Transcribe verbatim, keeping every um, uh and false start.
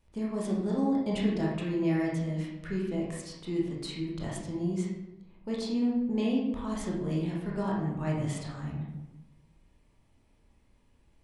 There was a little introductory narrative prefixed to the two destinies, which you may possibly have forgotten by this time.